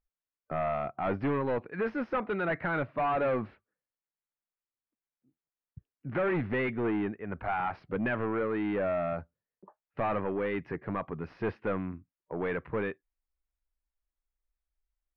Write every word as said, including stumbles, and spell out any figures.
uh, I was doing a little, this is something that I kind of thought of very vaguely in, in the past, but never really uh, thought of a way to come up with a system, a way to put it